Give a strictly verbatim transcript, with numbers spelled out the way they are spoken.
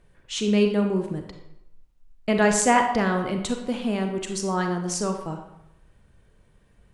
She made no movement, and I sat down and took the hand which was lying on the sofa.